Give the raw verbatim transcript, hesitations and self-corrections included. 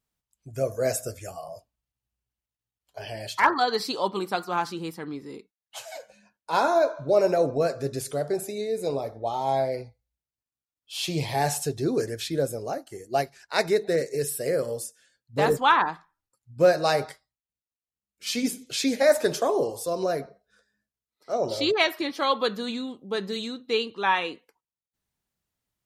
The rest of y'all. A hashtag. I love that she openly talks about how she hates her music. I want to know what the discrepancy is and like why she has to do it if she doesn't like it. Like, I get that it sells. But That's it, why. But like, she's she has control. So I'm like, I don't know. She has control, but do you? But do you think like